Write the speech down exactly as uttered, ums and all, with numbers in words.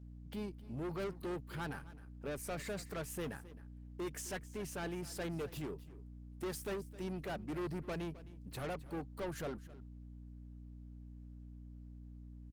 कि मुगल तोपखाना र सशस्त्र सेना एक शक्तिशाली सैन्य थियो, त्यस्तै तिनका विरोधी पनि झडपको कौशल